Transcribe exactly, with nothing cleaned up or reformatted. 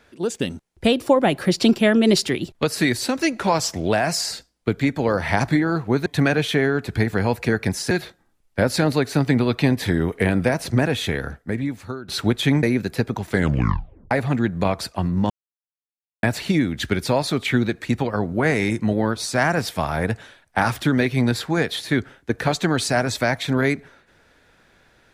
Listing. Paid for by Christian Care Ministry. Let's see, if something costs less, but people are happier with it to Medi-Share to pay for healthcare consent, that sounds like something to look into, and that's Medi-Share. Maybe you've heard switching save the typical family five hundred bucks a month. That's huge, but it's also true that people are way more satisfied after making the switch, too. The customer satisfaction rate